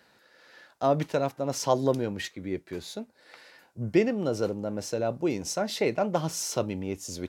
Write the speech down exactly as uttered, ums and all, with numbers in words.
Ama bir taraftan da sallamıyormuş gibi yapıyorsun. Benim nazarımda mesela bu insan şeyden daha samimiyetsiz bir